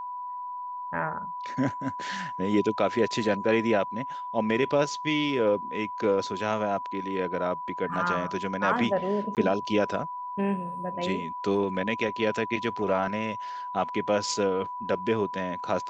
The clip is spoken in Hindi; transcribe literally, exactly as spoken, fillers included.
हाँ। नहीं, ये तो काफी अच्छी जानकारी दी आपने। और मेरे पास भी अ, एक अ, सुझाव है आपके लिए, अगर आप भी करना चाहें हाँ। तो, जो मैंने हाँ अभी जरूर। फिलहाल किया था। हम्म हम्म, जी, बताइए। तो मैंने क्या किया था कि जो पुराने आपके पास अ, डब्बे होते हैं, खास